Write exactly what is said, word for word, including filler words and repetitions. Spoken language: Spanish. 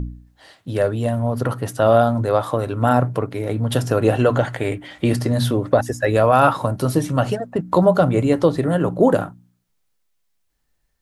y habían otros que estaban debajo del mar, porque hay muchas teorías locas que ellos tienen sus bases ahí abajo. Entonces, imagínate cómo cambiaría todo, sería una locura.